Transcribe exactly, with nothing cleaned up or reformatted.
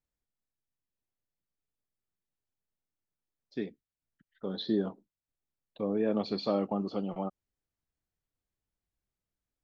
Sí, coincido. Todavía no se sabe cuántos años van.